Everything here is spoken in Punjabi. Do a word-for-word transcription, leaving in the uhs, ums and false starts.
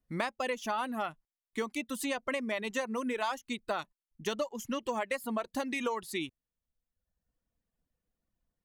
ਮੈਂ ਪਰੇਸ਼ਾਨ ਹਾਂ ਕਿਉਂਕਿ ਤੁਸੀਂ ਆਪਣੇ ਮੈਨੇਜਰ ਨੂੰ ਨਿਰਾਸ਼ ਕੀਤਾ ਜਦੋਂ ਉਸਨੂੰ ਤੁਹਾਡੇ ਸਮਰਥਨ ਦੀ ਲੋੜ ਸੀ।